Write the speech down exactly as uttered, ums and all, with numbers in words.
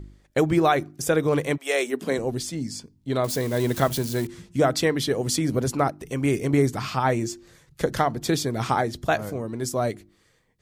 It would be like, instead of going to N B A, you're playing overseas. You know what I'm saying? Now you're in the competition, you got a championship overseas, but it's not the N B A. N B A is the highest c- competition, the highest platform. Right. And it's like,